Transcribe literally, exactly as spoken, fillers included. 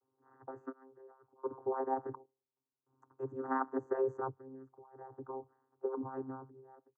Never shine, they are quote quite ethical. If you have to say something is quite ethical, it might not be ethical.